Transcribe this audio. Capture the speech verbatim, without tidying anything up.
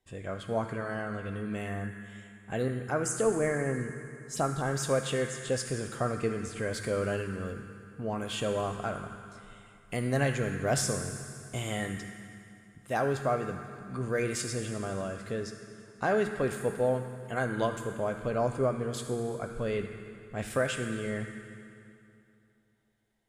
Like I was walking around like a new man. I didn't. I was still wearing sometimes sweatshirts just because of Colonel Gibbons' dress code. I didn't really want to show off. I don't know. And then I joined wrestling, and that was probably the greatest decision of my life because I always played football, and I loved football. I played all throughout middle school. I played my freshman year.